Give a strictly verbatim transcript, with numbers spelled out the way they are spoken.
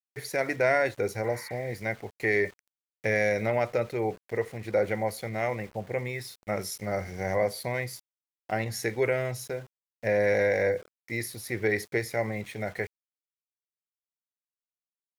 superficialidade das relações, né? Porque é, não há tanto profundidade emocional nem compromisso nas, nas relações, a insegurança, é, isso se vê especialmente na questão